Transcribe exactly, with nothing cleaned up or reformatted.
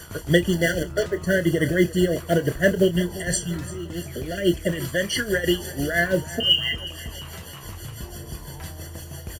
making now the perfect time to get a great deal on a dependable new S U V like an adventure-ready RAV four.